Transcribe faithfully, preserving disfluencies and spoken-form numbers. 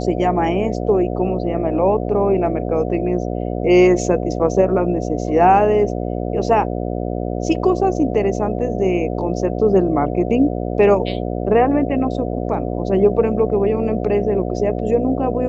se llama esto y cómo se llama el otro, y la mercadotecnia es, es satisfacer las necesidades, y, o sea, sí cosas interesantes de conceptos del marketing, pero okay. realmente no se ocupan. O sea, yo por ejemplo que voy a una empresa y lo que sea, pues yo nunca voy a